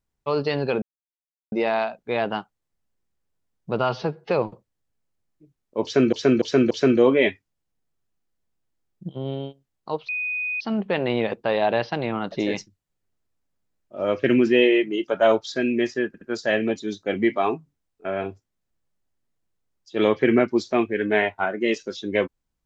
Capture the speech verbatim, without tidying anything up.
Role change कर दिया गया था? बता सकते हो? ऑप्शन ऑप्शन ऑप्शन ऑप्शन दोगे? ऑप्शन पे नहीं रहता यार, ऐसा नहीं होना अच्छा चाहिए। अच्छा। अ, फिर मुझे नहीं पता, ऑप्शन में से तो शायद मैं चूज कर भी पाऊँ। अ, चलो फिर मैं पूछता हूँ, फिर मैं हार गया इस क्वेश्चन के।